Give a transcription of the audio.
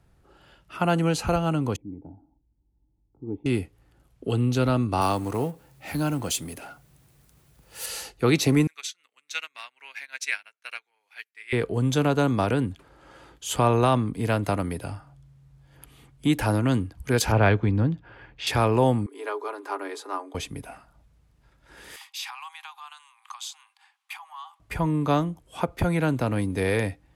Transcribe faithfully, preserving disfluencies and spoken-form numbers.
하나님을 사랑하는 것입니다. 그것이 온전한 마음으로 행하는 것입니다. 여기 재미있는 것은 온전한 마음으로 행하지 않았다라고 할 때에 온전하다는 말은 샬람이란 단어입니다. 이 단어는 우리가 잘 알고 있는 샬롬이라고 하는 단어에서 나온 것입니다. 샬롬이라고 하는 것은 평화, 평강, 화평이란 단어인데